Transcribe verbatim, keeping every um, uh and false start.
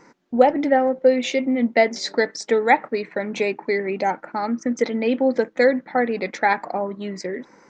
Web developers shouldn't embed scripts directly from jQuery dot com since it enables a third party to track all users.